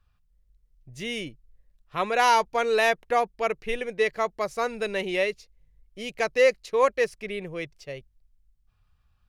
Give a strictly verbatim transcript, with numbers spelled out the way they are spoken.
जी, हमरा अपन लैपटॉप पर फिल्म देखब पसन्द नहि अछि। ई कतेक छोट स्क्रीन होइत छैक।